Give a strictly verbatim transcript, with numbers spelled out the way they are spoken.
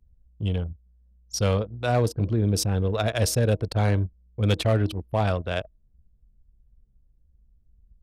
you know. So that was completely mishandled. I, I said at the time when the charges were filed that